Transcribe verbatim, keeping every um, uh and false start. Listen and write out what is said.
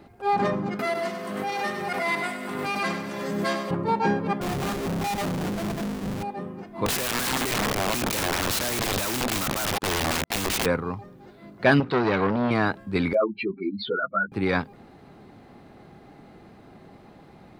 José Hernández comunica a Buenos Aires la última parte de Martín Fierro, canto de agonía del gaucho que hizo la patria